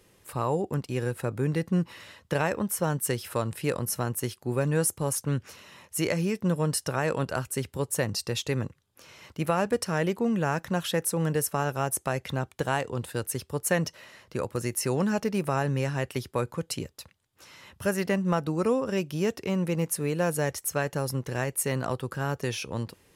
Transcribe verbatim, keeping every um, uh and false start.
V und ihre Verbündeten dreiundzwanzig von vierundzwanzig Gouverneursposten. Sie erhielten rund dreiundachtzig Prozent der Stimmen. Die Wahlbeteiligung lag nach Schätzungen des Wahlrats bei knapp dreiundvierzig Prozent. Die Opposition hatte die Wahl mehrheitlich boykottiert. Präsident Maduro regiert in Venezuela seit zweitausenddreizehn autokratisch und